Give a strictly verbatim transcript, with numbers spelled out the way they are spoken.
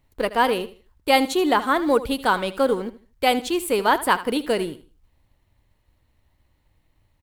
प्रकारे त्यांची लहान मोठी कामे करून त्यांची सेवा चाकरी करी.